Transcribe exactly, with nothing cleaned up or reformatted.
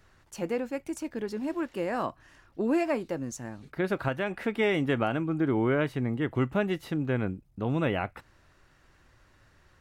제대로 팩트체크를 좀 해볼게요. 오해가 있다면서요. 그래서 가장 크게 이제 많은 분들이 오해하시는 게 골판지 침대는 너무나 약